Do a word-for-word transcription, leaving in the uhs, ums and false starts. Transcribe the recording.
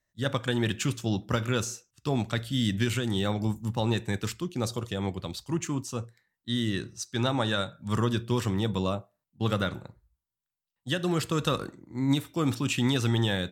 Я, по крайней мере, чувствовал прогресс в том, какие движения я могу выполнять на этой штуке, насколько я могу там скручиваться, и спина моя вроде тоже мне была благодарна. Я думаю, что это ни в коем случае не заменяет